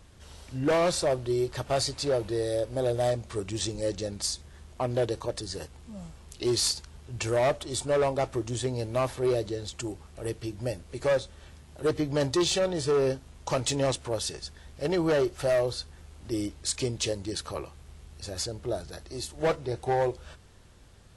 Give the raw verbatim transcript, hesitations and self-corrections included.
loss of the capacity of the melanin producing agents under the cortice mm. is dropped, is no longer producing enough reagents to repigment, because repigmentation is a continuous process. Anywhere it fails, the skin changes color. It's as simple as that. It's what they call